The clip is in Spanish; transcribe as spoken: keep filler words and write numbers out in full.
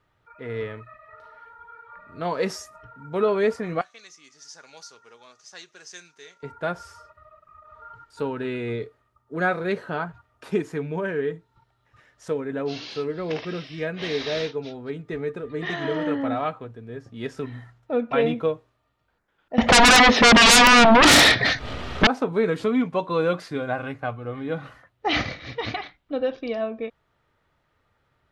Eh, no, es... Vos lo ves en imágenes y dices es hermoso, pero cuando estás ahí presente, estás sobre una reja que se mueve sobre, la, sobre un agujero gigante que cae como veinte metros, veinte kilómetros para abajo, ¿entendés? Y es un okay. pánico. Está mal sobre ¿no? Más o menos, yo vi un poco de óxido en la reja, pero mío. No te fías, ok.